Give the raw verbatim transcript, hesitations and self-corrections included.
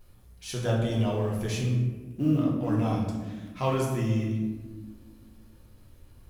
should that be an hour of fishing mm. uh, or not? How does the